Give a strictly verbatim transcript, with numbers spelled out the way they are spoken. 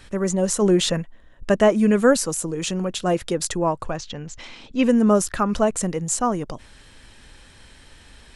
There is no solution, but that universal solution which life gives to all questions, even the most complex and insoluble.